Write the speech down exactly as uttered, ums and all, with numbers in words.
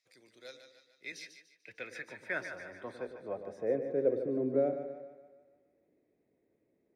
cultural es restablecer confianza. Entonces, los antecedentes de la persona nombrada